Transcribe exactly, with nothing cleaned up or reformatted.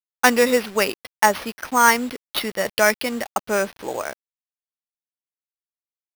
under his weight as he climbed to the darkened upper floor.